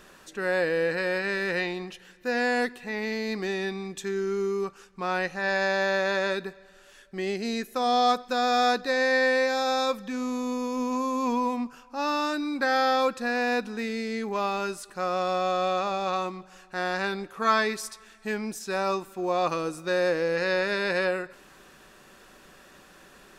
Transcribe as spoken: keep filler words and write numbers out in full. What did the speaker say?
Strange there came into my head, methought the day of doom undoubtedly was come, and Christ himself was there.